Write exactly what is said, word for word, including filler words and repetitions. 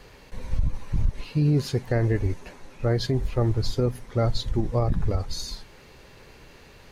He is a candidate, rising from reserve class to R class.